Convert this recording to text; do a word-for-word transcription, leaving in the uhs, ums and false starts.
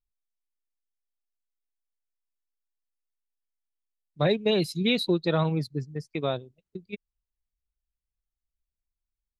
भाई मैं इसलिए सोच रहा हूँ इस बिजनेस के बारे में क्योंकि